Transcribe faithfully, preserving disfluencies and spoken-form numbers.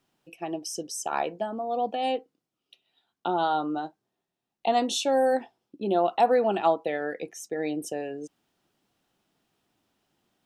kind of subside them a little bit. Um, and I'm sure, you know, everyone out there experiences